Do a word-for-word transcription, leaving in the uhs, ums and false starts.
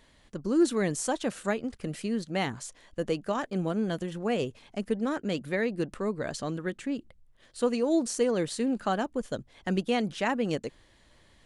The Blues were in such a frightened, confused mass that they got in one another's way and could not make very good progress on the retreat. So the old sailor soon caught up with them and began jabbing at the